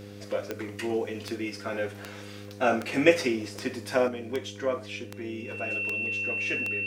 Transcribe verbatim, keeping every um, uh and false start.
experts have been brought into these kind of um, committees to determine which drugs should be available and which drugs shouldn't be